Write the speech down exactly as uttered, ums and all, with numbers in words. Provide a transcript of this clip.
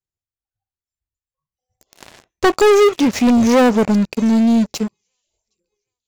покажите фильм жаворонки на нити